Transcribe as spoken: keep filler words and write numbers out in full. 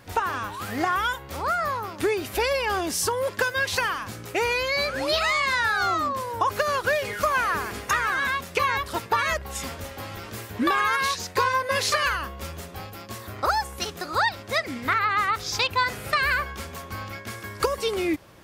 Par là, oh. Puis fais un son comme un chat. Et miaou! Encore une fois, à quatre pattes, marche comme un chat. Oh, c'est drôle de marcher comme ça. Continue.